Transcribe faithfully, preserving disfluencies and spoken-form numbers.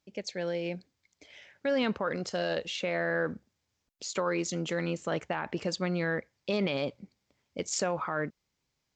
think it's really, really important to share stories and journeys like that, because when you're in it, it's so hard